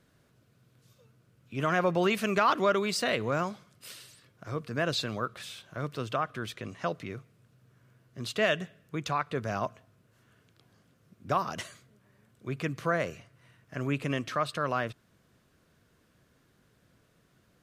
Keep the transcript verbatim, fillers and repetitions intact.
You don't have a belief in God? What do we say? Well, I hope the medicine works. I hope those doctors can help you. Instead, we talked about God. We can pray, and we can entrust our lives